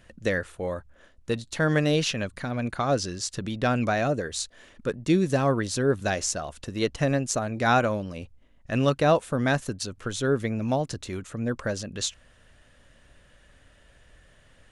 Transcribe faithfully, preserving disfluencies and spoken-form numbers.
therefore, the determination of common causes to be done by others, but do thou reserve thyself to the attendance on God only, and look out for methods of preserving the multitude from their present destruction.